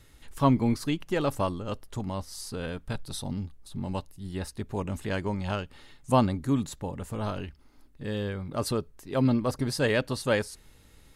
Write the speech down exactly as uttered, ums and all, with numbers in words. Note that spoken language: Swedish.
Framgångsrikt i alla fall att Thomas Pettersson, som har varit gäst i podden flera gånger här, vann en guldspade för det här. Eh, alltså ett, ja men vad ska vi säga, ett av Sveriges